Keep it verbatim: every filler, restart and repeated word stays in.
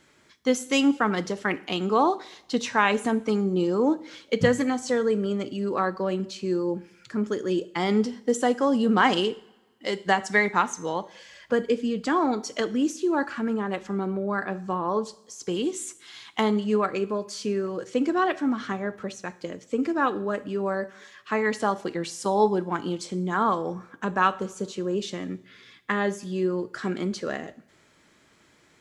this thing from a different angle to try something new. It doesn't necessarily mean that you are going to completely end the cycle. You might, it, that's very possible. But if you don't, at least you are coming at it from a more evolved space, and you are able to think about it from a higher perspective. Think about what your higher self, what your soul would want you to know about this situation as you come into it.